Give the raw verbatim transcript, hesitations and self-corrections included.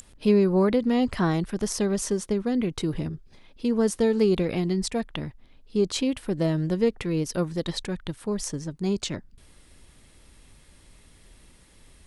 He rewarded mankind for the services they rendered to him. He was their leader and instructor. He achieved for them the victories over the destructive forces of nature.